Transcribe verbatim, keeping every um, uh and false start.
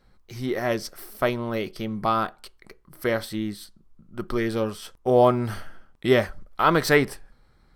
he has finally came back versus the Blazers on. Yeah, I'm excited.